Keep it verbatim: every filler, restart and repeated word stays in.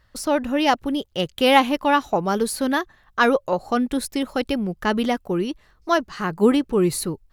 বছৰ ধৰি আপুনি একেৰাহে কৰা সমালোচনা আৰু অসন্তুষ্টিৰ সৈতে মোকাবিলা কৰি মই ভাগৰি পৰিছোঁ।